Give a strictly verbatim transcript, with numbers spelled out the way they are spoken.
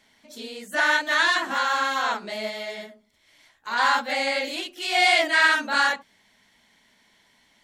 Chizana hame, abelikie namba